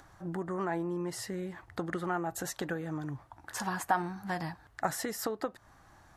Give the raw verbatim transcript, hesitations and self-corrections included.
Budu na jiný misi, to budu znamená na cestě do Jemenu. Co vás tam vede? Asi jsou to